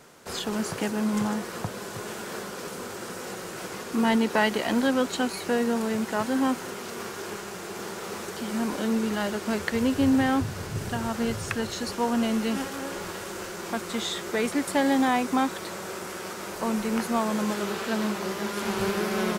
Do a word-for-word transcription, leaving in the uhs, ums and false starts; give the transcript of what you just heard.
Geben wir mal. Meine beiden anderen Wirtschaftsvölker, die ich im Garten habe, die haben irgendwie leider keine Königin mehr. Da habe ich jetzt letztes Wochenende praktisch Beiselzellen eingemacht und die müssen wir aber noch mal eine Woche lang im Boden.